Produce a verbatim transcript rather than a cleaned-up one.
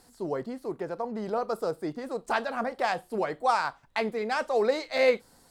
สวยที่สุดแกจะต้องดีเลิศประเสริฐสีที่สุดฉันจะทำให้แกสวยกว่าแองเจลิน่าโจลี่เอง